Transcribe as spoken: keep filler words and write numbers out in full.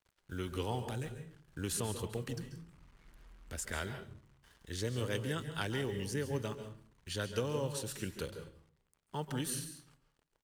Le Grand Palais, le Centre Pompidou. Pascal, j'aimerais bien aller au musée Rodin. J'adore ce sculpteur. En plus,